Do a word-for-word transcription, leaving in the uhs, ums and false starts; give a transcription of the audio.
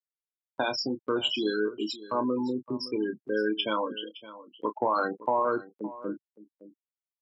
Passing first year is commonly considered very challenging, requiring hard and